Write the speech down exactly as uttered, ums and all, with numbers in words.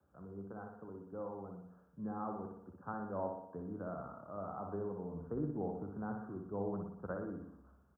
I mean, you can actually go and now with the kind of data uh, available in Facebook, you can actually go and trace